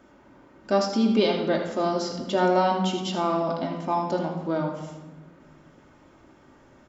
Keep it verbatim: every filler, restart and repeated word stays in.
Gusti Bed and Breakfast Jalan Chichau and Fountain of Wealth